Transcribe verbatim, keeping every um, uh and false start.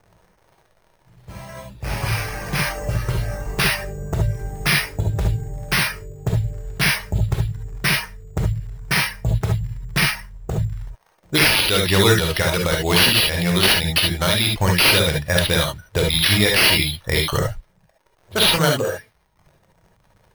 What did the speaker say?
This is Doug Gillard of Guided by Voices, and you're listening to ninety point seven F M, W G X C, Acra. Just remember,